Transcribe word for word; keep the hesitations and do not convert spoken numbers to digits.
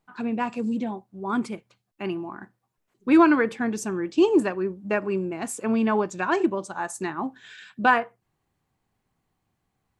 coming back and we don't want it anymore. We want to return to some routines that we that we miss, and we know what's valuable to us now. But